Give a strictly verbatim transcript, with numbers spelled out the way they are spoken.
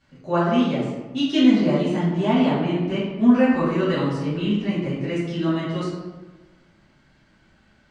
cuadrillas y quienes realizan diariamente un recorrido de once mil treinta y tres kilómetros